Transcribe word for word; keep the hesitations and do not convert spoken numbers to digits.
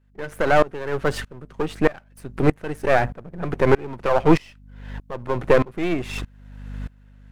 يا اسطى القهوه دي غريبه فشخ، كان بتخش تلاقي ستمية فارس قاعد. طب يا جدعان بتعملوا ايه؟ ما بتروحوش؟ ما ب- ما بتعملوا فيش